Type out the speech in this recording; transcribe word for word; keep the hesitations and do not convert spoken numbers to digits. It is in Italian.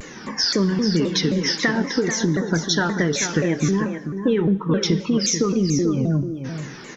Sono invece statue sulla facciata esterna e un crocifisso ligneo.